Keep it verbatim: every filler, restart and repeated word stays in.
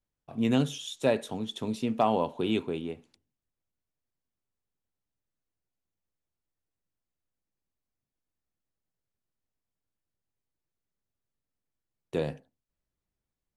你能再重重新帮我回忆回忆？对，